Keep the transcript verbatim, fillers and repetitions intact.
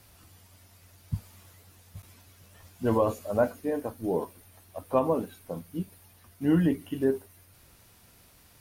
There was an accident at work; a camel stampede nearly killed